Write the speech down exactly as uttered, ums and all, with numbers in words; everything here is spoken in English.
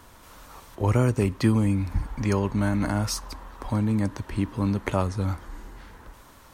"What are they doing?" the old man asked, pointing at the people in the plaza.